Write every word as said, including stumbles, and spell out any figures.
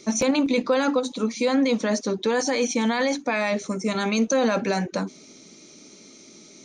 La expansión implicó la construcción de infraestructuras adicionales para el funcionamiento de la planta.